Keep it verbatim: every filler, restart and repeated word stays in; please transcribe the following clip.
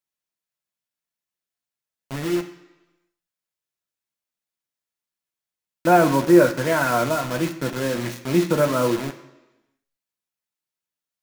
لا البطيئة السريعة لا، ماليش في الر- مش ماليش في الراب أوي.